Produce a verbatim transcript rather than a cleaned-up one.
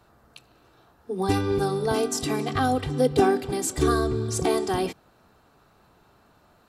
When the lights turn out, the darkness comes, and I